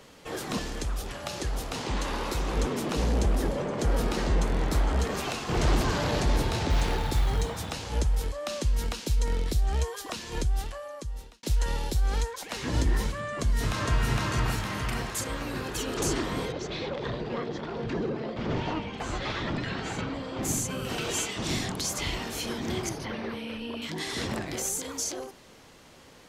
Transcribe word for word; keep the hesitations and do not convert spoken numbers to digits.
Just to have you next to me. Person so